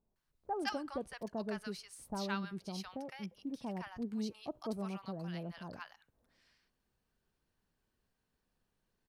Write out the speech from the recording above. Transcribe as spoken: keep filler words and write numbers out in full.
Cały, Cały koncept okazał się strzałem w dziesiątkę i kilka lat później otworzono kolejne lokale.